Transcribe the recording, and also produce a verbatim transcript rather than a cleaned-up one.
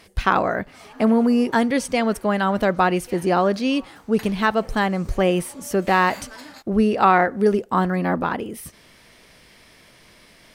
power. And when we understand what's going on with our body's physiology, we can have a plan in place so that we are really honoring our bodies.